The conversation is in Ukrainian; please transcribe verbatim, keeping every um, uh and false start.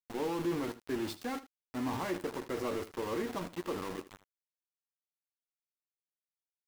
Володимир Теліщак намагається показати з колоритом ті подробиці.